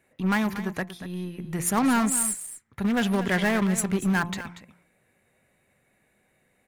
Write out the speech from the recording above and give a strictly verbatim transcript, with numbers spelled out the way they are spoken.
I mają wtedy taki dysonans, ponieważ wyobrażają mnie sobie inaczej.